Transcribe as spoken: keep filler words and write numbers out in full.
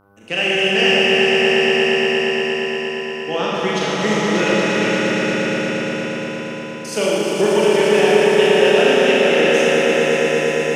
Can I get an amen? Well, I'm preaching really good. So we're going to do that.